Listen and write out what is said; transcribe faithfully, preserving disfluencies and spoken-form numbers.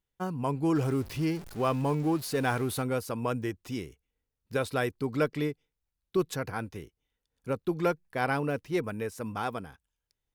मङ्गोलहरू थिए वा मङ्गोल सेनाहरूसँग सम्बन्धित थिए जसलाई तुगलकले तुच्छ ठान्थे र तुगलक कराउन थिए भन्ने सम्भावना